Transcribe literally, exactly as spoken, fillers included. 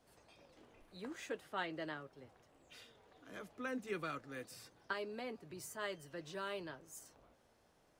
You should find an outlet. I have plenty of outlets. I meant besides vaginas.